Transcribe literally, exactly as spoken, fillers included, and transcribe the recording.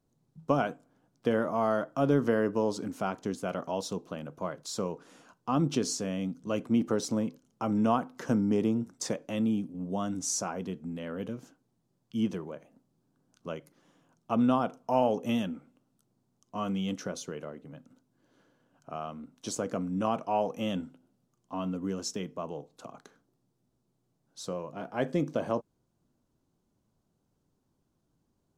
But there are other variables and factors that are also playing a part. So I'm just saying, like me personally, I'm not committing to any one-sided narrative either way. Like, I'm not all in on the interest rate argument. Um, just like I'm not all in on the real estate bubble talk. So I, I think the help